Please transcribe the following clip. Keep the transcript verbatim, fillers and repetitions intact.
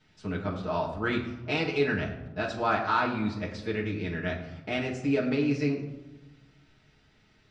That's when it comes to all three. And internet. That's why I use Xfinity Internet. And it's the amazing